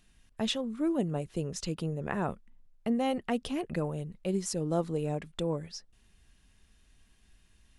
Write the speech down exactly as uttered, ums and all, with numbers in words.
I shall ruin my things taking them out, and then I can't go in, it is so lovely out of doors.